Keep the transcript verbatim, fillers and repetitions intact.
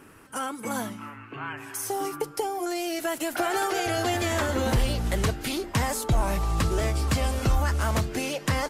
I'm lying. So if you don't leave, I can find a way to win you. Me and the P S Y, let you know where I'ma be at